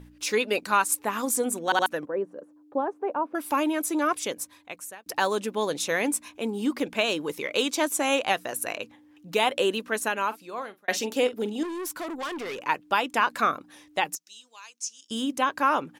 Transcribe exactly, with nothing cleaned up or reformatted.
Treatment costs thousands less than braces. Plus, they offer financing options, accept eligible insurance, and you can pay with your H S A F S A. Get eighty percent off your impression kit when you use code WONDERY at Byte dot com. That's B Y T E dot com.